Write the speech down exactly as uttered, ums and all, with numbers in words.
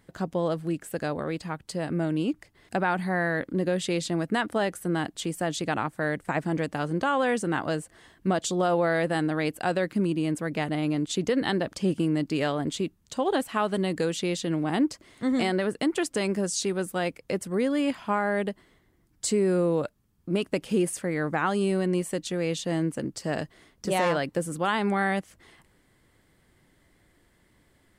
a couple of weeks ago where we talked to Monique about her negotiation with Netflix and that she said she got offered five hundred thousand dollars and that was much lower than the rates other comedians were getting. And she didn't end up taking the deal. And she told us how the negotiation went. Mm-hmm. And it was interesting because she was like, it's really hard to make the case for your value in these situations and to, to yeah. say, like, this is what I'm worth.